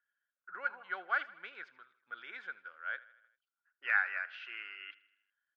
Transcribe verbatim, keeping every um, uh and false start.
Rowan, your wife May is Ma- Malaysian though, right? Yeah, yeah, she